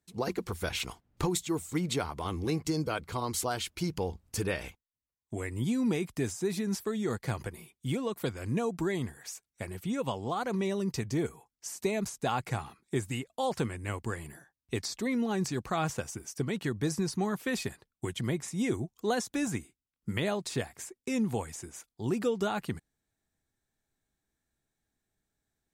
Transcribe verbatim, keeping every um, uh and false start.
like a professional. Post your free job on linkedin.com slash people today. When you make decisions for your company, you look for the no-brainers. And if you have a lot of mailing to do, Stamps dot com is the ultimate no-brainer. It streamlines your processes to make your business more efficient, which makes you less busy. Mail checks, invoices, legal documents.